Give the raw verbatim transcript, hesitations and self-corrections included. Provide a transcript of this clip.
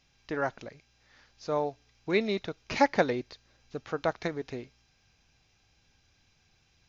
directly. So we need to calculate the productivity.